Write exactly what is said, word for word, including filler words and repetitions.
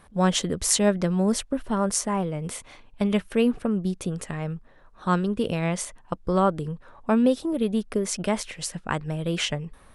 One should observe the most profound silence and refrain from beating time, humming the airs, applauding, or making ridiculous gestures of admiration.